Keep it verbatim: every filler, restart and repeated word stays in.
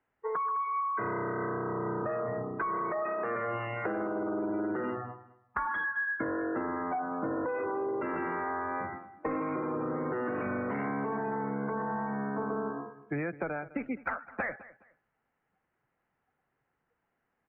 Pietro, tiki-tak.